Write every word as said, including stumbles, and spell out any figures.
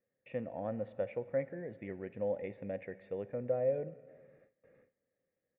On the special cranker is the original asymmetric silicone diode.